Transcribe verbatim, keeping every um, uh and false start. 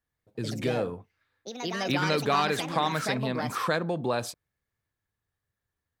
is go. go. Even though God, Even though God is promising him incredible blessings.